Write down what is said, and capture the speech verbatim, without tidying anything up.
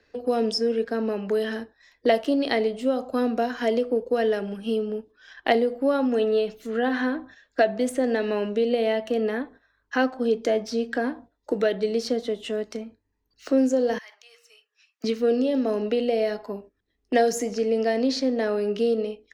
kuwa mzuri kama mbweha, lakini alijua kwamba halikukuwa la muhimu. Alikuwa mwenye furaha kabisa na maumbile yake na hakuhitajika kubadilisha chochote. Funzo la hadithi: jivunie maumbile yako na usijilinganishe na wengine.